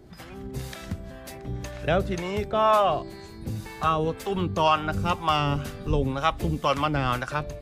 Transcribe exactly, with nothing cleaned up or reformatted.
แล้วทีนี้ก็เอาตุ้มตอนนะครับมาลงนะครับตุ้มตอนมะนาวนะครับ